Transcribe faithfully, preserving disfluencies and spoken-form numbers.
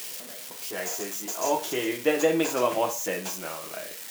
okay I see I see okay that that makes a lot more sense now like